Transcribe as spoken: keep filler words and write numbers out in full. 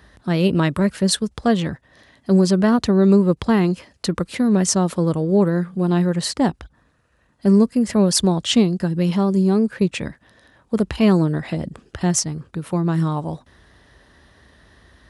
I ate my breakfast with pleasure, and was about to remove a plank to procure myself a little water when I heard a step, and looking through a small chink I beheld a young creature, with a pail on her head, passing before my hovel.